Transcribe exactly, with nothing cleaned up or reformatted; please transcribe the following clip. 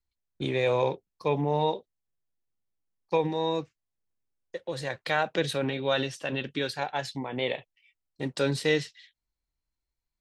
y veo cómo, cómo, o sea, cada persona igual está nerviosa a su manera. Entonces,